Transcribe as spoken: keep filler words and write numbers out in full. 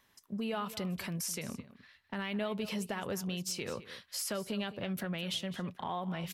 we often consume. And I know because that was me too, soaking up information from all my